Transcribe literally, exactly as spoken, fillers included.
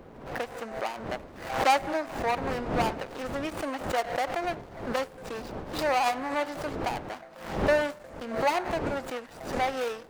имплантов, разную форму имплантов и в зависимости от этого достичь желаемого результата. То есть имплант, нагрузив своей